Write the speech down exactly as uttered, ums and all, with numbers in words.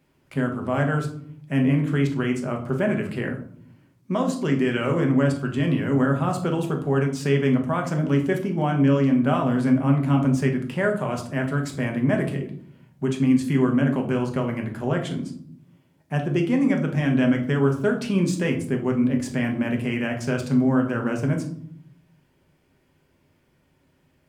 care providers, and increased rates of preventative care. Mostly ditto in West Virginia, where hospitals reported saving approximately fifty-one million dollars in uncompensated care costs after expanding Medicaid, which means fewer medical bills going into collections. At the beginning of the pandemic, there were thirteen states that wouldn't expand Medicaid access to more of their residents.